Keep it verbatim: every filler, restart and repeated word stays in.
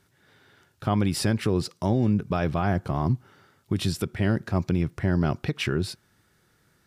Comedy Central is owned by Viacom, which is the parent company of Paramount Pictures.